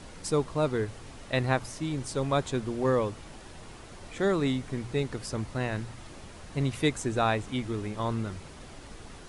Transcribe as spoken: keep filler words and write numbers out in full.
so clever, and have seen so much of the world. Surely you can think of some plan." And he fixed his eyes eagerly on them.